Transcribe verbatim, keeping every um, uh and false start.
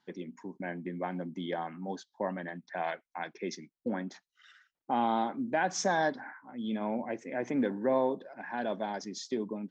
the improvement being one of the um, most prominent uh, uh, case in point. Uh, that said, you know, I think I think the road ahead of us is still going